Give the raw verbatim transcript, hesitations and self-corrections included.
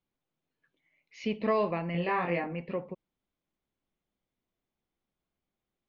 Si trova nell'area metropolitana